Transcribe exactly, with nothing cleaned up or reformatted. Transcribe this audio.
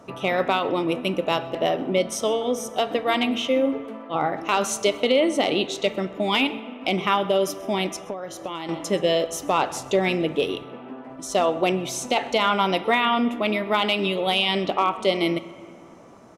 we care about when we think about the midsoles of the running shoe are how stiff it is at each different point and how those points correspond to the spots during the gait. So when you step down on the ground, when you're running, you land often in